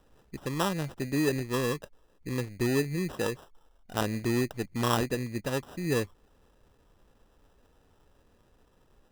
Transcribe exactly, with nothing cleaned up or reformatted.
If a man has to do any work, he must do as he says, and do it with might and without fear.